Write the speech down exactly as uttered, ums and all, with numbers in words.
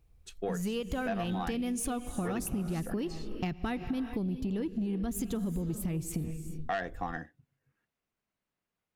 জেটৰ মেইনটেনেন্সৰ খৰচ নিদিয়াকৈ এপাৰ্টমেণ্ট কমিটিলৈ নিৰ্বাচিত হ'ব বিচাৰিছিল। All right, Connor.